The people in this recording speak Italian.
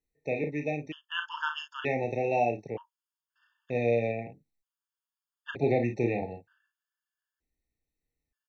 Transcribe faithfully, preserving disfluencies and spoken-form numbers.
Terribilante italiana, tra l'altro. Eh, epoca vittoriana.